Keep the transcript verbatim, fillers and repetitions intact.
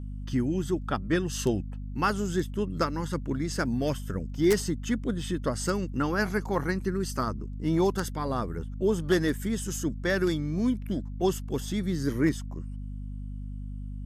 que usa o cabelo solto. Mas os estudos da nossa polícia mostram que esse tipo de situação não é recorrente no estado. Em outras palavras, os benefícios superam em muito os possíveis riscos.